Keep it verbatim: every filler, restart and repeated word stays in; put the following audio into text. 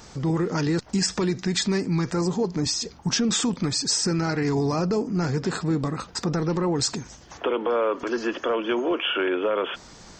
Добры, але і з палітычнай мэтазгоднасці. У чым сутнасць сцэнарыі ўладаў на гэтых выбарах? Спадар Дабравольскі. Трэба глядзець праўдзе ў вочы. Зараз